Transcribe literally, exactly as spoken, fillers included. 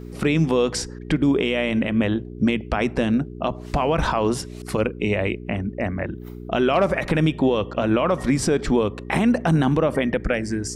frameworks to do A I and M L made Python a powerhouse for A I and M L. A lot of academic work, a lot of research work, and a number of enterprises